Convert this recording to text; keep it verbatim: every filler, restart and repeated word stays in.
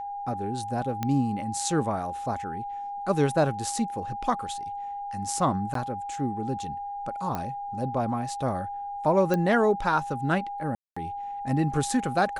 others that of mean and servile flattery, others that of deceitful hypocrisy, and some that of true religion. But I, led by my star, follow the narrow path of knight-errantry, and in pursuit of that